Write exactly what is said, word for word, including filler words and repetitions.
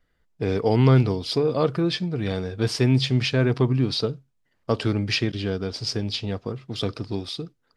E, online de olsa arkadaşındır yani. Ve senin için bir şeyler yapabiliyorsa, atıyorum bir şey rica edersin, senin için yapar uzakta da olsa.